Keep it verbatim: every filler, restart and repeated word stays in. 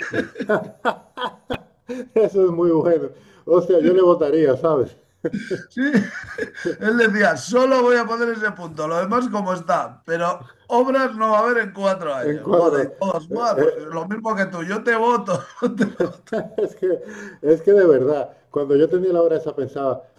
Eso es muy bueno. Hostia, yo le votaría, ¿sabes? Sí, él decía, solo voy a poner ese punto, lo demás como está, pero obras no va a haber en cuatro En años. cuatro. Joder, todos, Eh, "Buah, pues eh, lo mismo que tú, yo te voto. Te voto". Es que, es que de verdad, cuando yo tenía la hora esa pensaba,